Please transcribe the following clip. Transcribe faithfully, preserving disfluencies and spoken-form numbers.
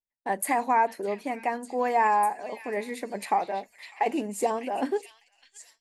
呃，菜花、土豆片干锅呀，呃，或者是什么炒的，还挺香的。